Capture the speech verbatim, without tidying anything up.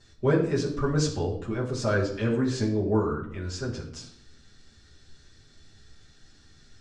When is it permissible to emphasize every single word in a sentence?